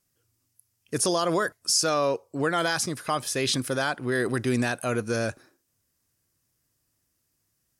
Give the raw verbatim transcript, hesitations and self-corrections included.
It's a lot of work. So we're not asking for compensation for that. We're we're doing that out of the